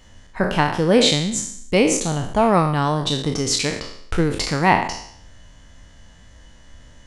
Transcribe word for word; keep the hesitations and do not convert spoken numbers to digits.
Her calculations, based on a thorough knowledge of the district, proved correct.